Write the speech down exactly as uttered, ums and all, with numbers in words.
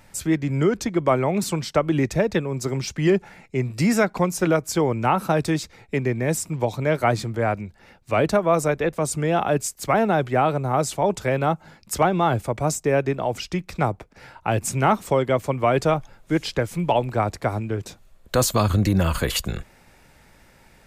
dass wir die nötige Balance und Stabilität in unserem Spiel in dieser Konstellation nachhaltig in den nächsten Wochen erreichen werden. Walter war seit etwas mehr als zweieinhalb Jahren H S V-Trainer. Zweimal verpasste er den Aufstieg knapp. Als Nachfolger von Walter wird Steffen Baumgart gehandelt. Das waren die Nachrichten.